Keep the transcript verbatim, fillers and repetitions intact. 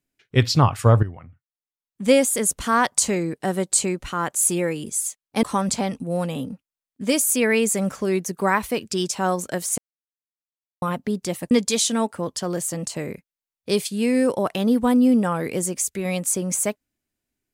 It's not for everyone. This is part two of a two-part series. And content warning. This series includes graphic details of sex that might be difficult and additional to listen to. If you or anyone you know is experiencing sex